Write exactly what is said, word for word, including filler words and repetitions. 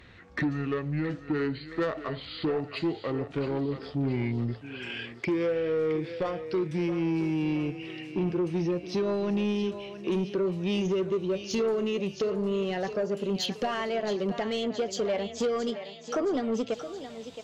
che nella mia testa associo alla parola swing, che è fatto di improvvisazioni, improvvise deviazioni, ritorni alla cosa principale, rallentamenti, accelerazioni, come una musica, come una musica